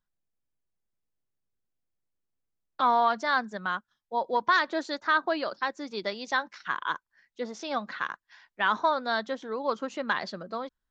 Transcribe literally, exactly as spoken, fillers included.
哦，这样子吗？我我爸就是他会有他自己的一张卡，就是信用卡。然后呢，就是如果出去买什么东西。